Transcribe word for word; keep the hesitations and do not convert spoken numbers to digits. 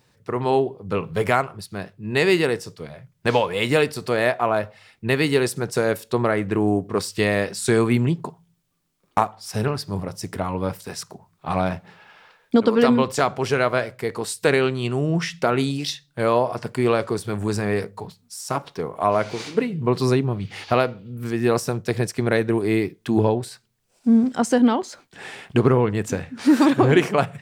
promou byl vegan a my jsme nevěděli, co to je. Nebo věděli, co to je, ale nevěděli jsme, co je v tom Rideru prostě sojový mlíko. A sehnali jsme ho v Hradci Králové v Tesku. Ale no to byli... tam byl třeba požadavek jako sterilní nůž, talíř, jo, a takovýhle, jako jsme vůbec nevěděli, jako sapt, jo, ale jako dobrý, bylo to zajímavý. Hele, viděl jsem v technickém Rideru i Two House. Hmm, a sehnal jsi? Dobrovolnice. Rychle.